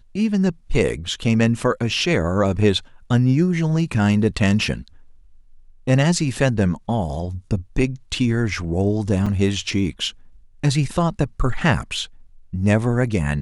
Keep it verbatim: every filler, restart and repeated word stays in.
Even the pigs came in for a share of his unusually kind attention. And as he fed them all, the big tears rolled down his cheeks, as he thought that perhaps never again